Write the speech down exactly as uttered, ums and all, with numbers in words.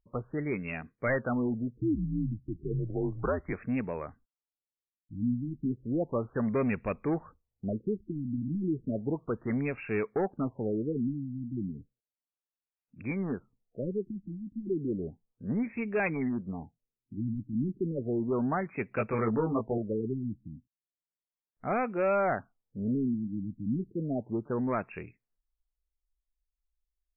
поселения, поэтому и детей, кроме двоих братьев, не было. Внезапный свет во всем доме потух, мальчишки обернулись на вдруг потемневшие окна своего нового дома. «Денис, кажется, свет вырубили. Нифига не видно!» Действительно заявил мальчик, который был на полголовы выше. «Ага!» — немедленно ответил младший.